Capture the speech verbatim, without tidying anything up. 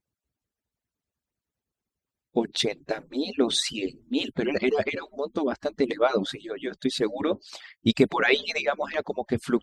ochenta mil o cien mil, pero era, era un monto bastante elevado, sí, yo, yo estoy seguro, y que por ahí, digamos, era como que fluctuaba